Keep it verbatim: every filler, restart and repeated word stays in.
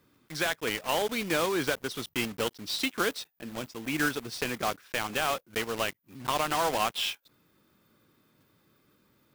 Exactly. All we know is that this was being built in secret, and once the leaders of the synagogue found out, they were like, not on our watch.